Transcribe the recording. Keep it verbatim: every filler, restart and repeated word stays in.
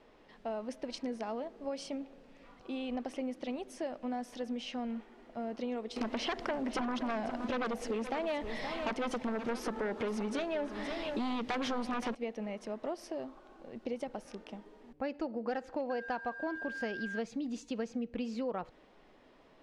выставочные залы восемь. И на последней странице у нас размещен тренировочная площадка, где можно проверить свои знания, ответить на вопросы по произведению и также узнать ответы на эти вопросы, перейдя по ссылке. По итогу городского этапа конкурса из восьмидесяти восьми призеров